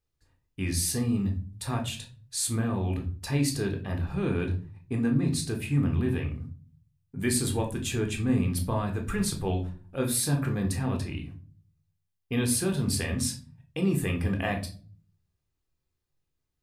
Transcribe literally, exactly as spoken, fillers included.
is seen, touched, smelled, tasted, and heard in the midst of human living. This is what the Church means by the principle of sacramentality. In a certain sense, anything can act